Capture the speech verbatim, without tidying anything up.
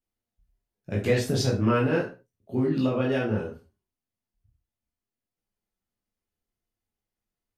Aquesta setmana cull l'avellana.